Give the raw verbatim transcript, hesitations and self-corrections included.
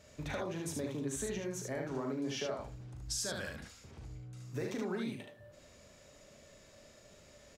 intelligence making decisions and running the show. seven. They can read.